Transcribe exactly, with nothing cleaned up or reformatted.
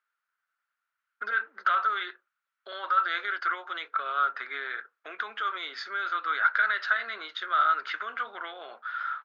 근데 나도 이 어 나도 얘기를 들어보니까 되게 공통점이 있으면서도 약간의 차이는 있지만 기본적으로